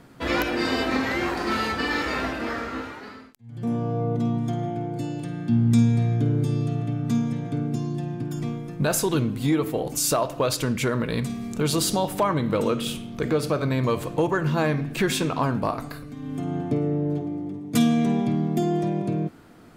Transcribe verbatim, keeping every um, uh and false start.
Nestled in beautiful southwestern Germany, there's a small farming village that goes by the name of Obernheim-Kirchenarnbach.